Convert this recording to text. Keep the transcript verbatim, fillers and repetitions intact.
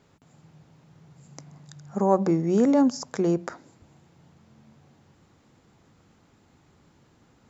робби уильямс клип